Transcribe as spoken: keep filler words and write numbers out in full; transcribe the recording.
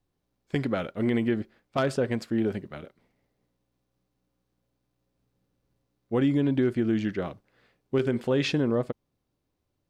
Think about it. I'm going to give you five seconds for you to think about it. What are you going to do if you lose your job? With inflation and rough